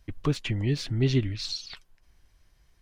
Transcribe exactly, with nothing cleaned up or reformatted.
et Postumius Megellus.